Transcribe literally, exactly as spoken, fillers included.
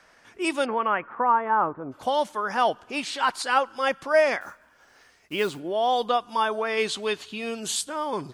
Even when I cry out and call for help, he shuts out my prayer. He has walled up my ways with hewn stones.